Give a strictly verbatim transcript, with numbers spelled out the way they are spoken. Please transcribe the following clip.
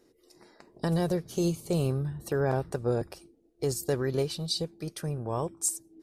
Another key theme throughout the book is the relationship between Waltz